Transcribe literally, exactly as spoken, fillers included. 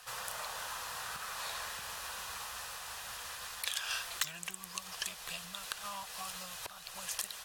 Gonna do a road trip in my car on the Park West.